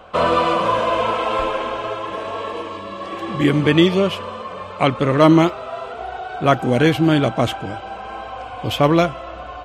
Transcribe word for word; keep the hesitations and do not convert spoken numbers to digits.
Bienvenidos al programa La Cuaresma y la Pascua. Os habla